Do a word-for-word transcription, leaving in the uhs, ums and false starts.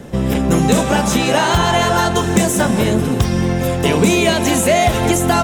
Não deu pra tirar ela do pensamento. Eu ia dizer que estava